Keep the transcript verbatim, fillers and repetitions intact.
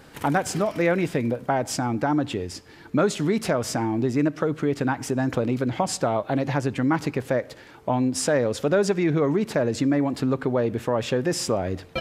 And that's not the only thing that bad sound damages. Most retail sound is inappropriate and accidental and even hostile, and it has a dramatic effect on sales. For those of you who are retailers, you may want to look away before I show this slide.